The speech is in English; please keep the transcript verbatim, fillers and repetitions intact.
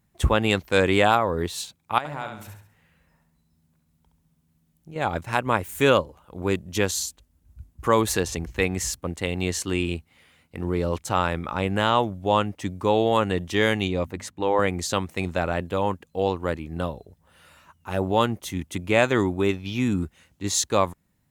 twenty and thirty hours, I have, yeah, I've had my fill with just processing things spontaneously in real time. I now want to go on a journey of exploring something that I don't already know. I want to, together with you, discover